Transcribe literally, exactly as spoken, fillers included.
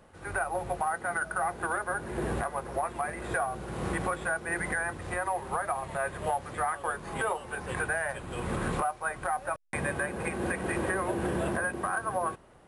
to that local bartender across the river, and with one mighty shove, he pushed that baby grand piano right off the edge of Walpus Rock, where it still sits today. Left leg propped up in nineteen sixty-two, and then finally